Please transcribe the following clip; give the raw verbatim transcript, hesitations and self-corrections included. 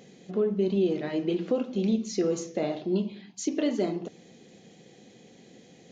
polveriera e del fortilizio esterni si presenta